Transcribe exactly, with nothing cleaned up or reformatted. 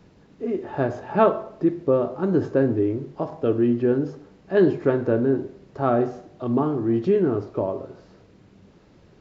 it has helped deeper understanding of the regions and strengthened ties among regional scholars